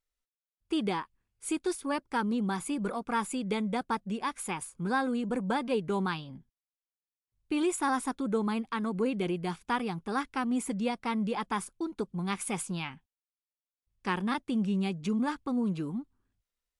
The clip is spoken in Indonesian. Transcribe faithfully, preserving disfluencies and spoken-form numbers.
Tidak, situs web kami masih beroperasi dan dapat diakses melalui berbagai domain. Pilih salah satu domain Anoboy dari daftar yang telah kami sediakan di atas untuk mengaksesnya. Karena tingginya jumlah pengunjung,